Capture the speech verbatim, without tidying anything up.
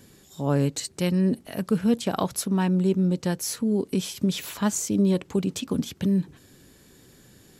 Denn er gehört ja auch zu meinem Leben mit dazu. Ich, mich fasziniert Politik und ich bin